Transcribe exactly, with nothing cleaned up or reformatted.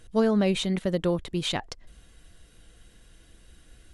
Voyle motioned for the door to be shut.